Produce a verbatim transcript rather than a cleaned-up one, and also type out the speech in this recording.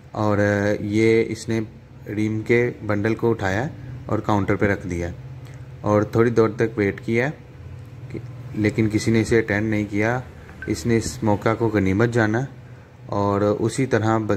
और ये इसने रिम के बंडल को उठाया और काउंटर पे रख दिया और थोड़ी देर तक वेट किया, लेकिन किसी ने इसे अटेंड नहीं किया। इसने इस मौका को गनीमत जाना और उसी तरह